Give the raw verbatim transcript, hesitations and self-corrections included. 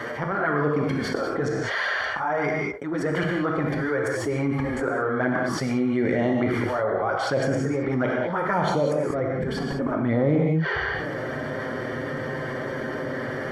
Kevin and I were looking through stuff because I, it was interesting looking through and seeing things that I remember seeing you in before I watched Sex and the City and being like, oh my gosh, that's like, there's something about Mary.